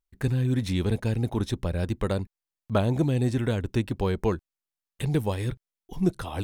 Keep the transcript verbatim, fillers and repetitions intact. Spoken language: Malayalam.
മിടുക്കനായ ഒരു ജീവനക്കാരനെക്കുറിച്ച് പരാതിപ്പെടാൻ ബാങ്ക് മാനേജരുടെ അടുത്തേക്ക് പോയപ്പോൾ എന്റെ വയർ ഒന്ന് കാളി .